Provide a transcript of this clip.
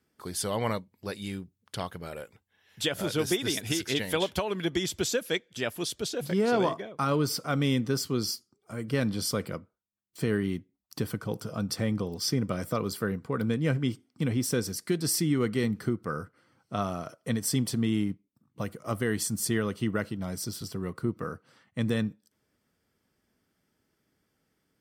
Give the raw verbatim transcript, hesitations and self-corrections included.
So I want to let you talk about it. Jeff was uh, this, obedient. This, this he, Philip told him to be specific. Jeff was specific. Yeah, so well, there you go. I was, I mean, this was, again, just like a very difficult to untangle scene, but I thought it was very important. And then, you know, he, you know, he says, "It's good to see you again, Cooper." Uh, and it seemed to me like a very sincere, like he recognized this was the real Cooper. And then